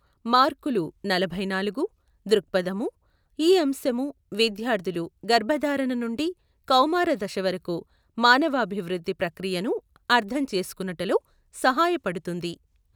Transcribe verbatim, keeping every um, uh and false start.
మార్కులు నలభై నాలుగు, దృక్పథము, ఈ అంశము విద్యార్థులు గర్భధారణ నుండి కౌమారదశ వరకు మానవాభివృద్ధి ప్రక్రియను అర్థం చేసుకొనుటలో సహాయపడుతుంది.